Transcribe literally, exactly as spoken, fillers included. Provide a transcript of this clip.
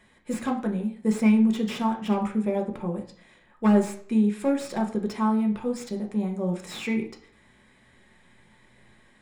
His company, the same which had shot Jean Prouvaire the poet, was the first of the battalion posted at the angle of the street.